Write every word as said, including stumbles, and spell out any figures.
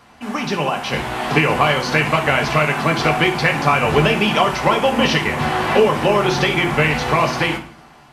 Regional action. The Ohio State Buckeyes try to clinch the Big Ten title when they meet arch rival Michigan, or Florida State invades cross-state